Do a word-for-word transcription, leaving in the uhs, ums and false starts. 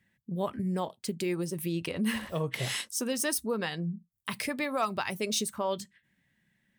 what not to do as a vegan. Okay. So there's this woman, I could be wrong, but I think she's called